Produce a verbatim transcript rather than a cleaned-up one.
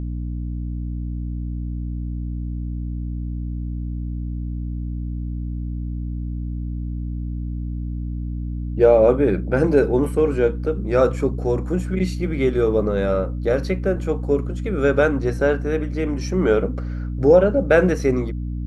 Ya abi ben de onu soracaktım. Ya çok korkunç bir iş gibi geliyor bana ya. Gerçekten çok korkunç gibi ve ben cesaret edebileceğimi düşünmüyorum. Bu arada ben de senin gibi